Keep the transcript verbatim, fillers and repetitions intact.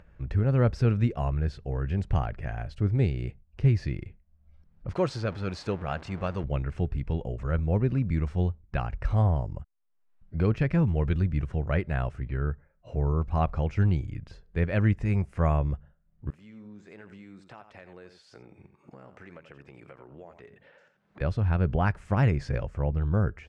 to another episode of the Ominous Origins podcast with me, Casey. Of course, this episode is still brought to you by the wonderful people over at morbidly beautiful dot com. Go check out Morbidly Beautiful right now for your horror pop culture needs. They have everything from reviews, interviews, top ten lists, and, well, pretty much everything you've ever wanted. They also have a Black Friday sale for all their merch.